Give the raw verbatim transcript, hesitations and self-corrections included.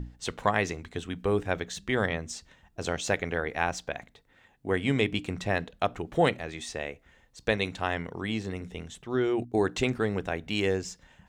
surprising because we both have experience as our secondary aspect, where you may be content up to a point, as you say, spending time reasoning things through or tinkering with ideas,